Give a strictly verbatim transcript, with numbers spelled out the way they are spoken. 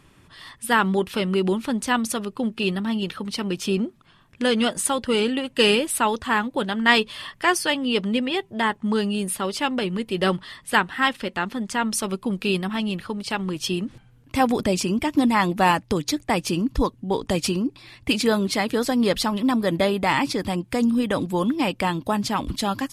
giảm một phẩy mười bốn phần trăm so với cùng kỳ năm hai nghìn không trăm mười chín. Lợi nhuận sau thuế lũy kế sáu tháng của năm nay, các doanh nghiệp niêm yết đạt mười nghìn sáu trăm bảy mươi tỷ đồng, giảm hai phẩy tám phần trăm so với cùng kỳ năm hai nghìn không trăm mười chín. Theo vụ tài chính các ngân hàng và tổ chức tài chính thuộc Bộ Tài chính, thị trường trái phiếu doanh nghiệp trong những năm gần đây đã trở thành kênh huy động vốn ngày càng quan trọng cho các